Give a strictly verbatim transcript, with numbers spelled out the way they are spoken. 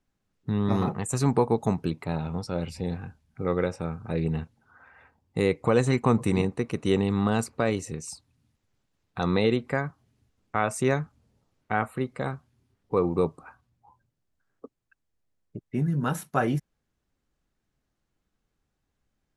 Mm, Ajá. esta es un poco complicada. Vamos a ver si ah, logras a- adivinar. Eh, ¿cuál es el Ok. continente que tiene más países? ¿América, Asia, África o Europa? Tiene más países.